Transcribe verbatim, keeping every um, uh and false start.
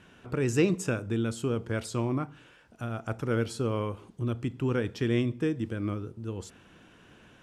La presenza della sua persona uh, attraverso una pittura eccellente di Bernardo